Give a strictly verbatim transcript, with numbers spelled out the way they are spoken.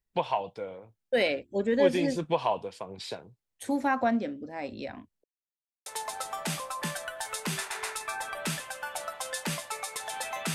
不好的，对，我觉得不一定是不好的方向，出发观点不太一样。